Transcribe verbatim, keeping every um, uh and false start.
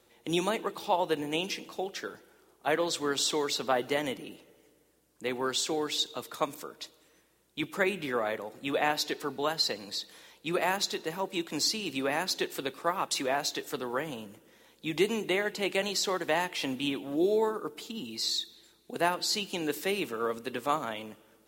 And you might recall that in ancient culture, idols were a source of identity. They were a source of comfort. You prayed to your idol. You asked it for blessings. You asked it to help you conceive. You asked it for the crops. You asked it for the rain. You didn't dare take any sort of action, be it war or peace, without seeking the favor of the divine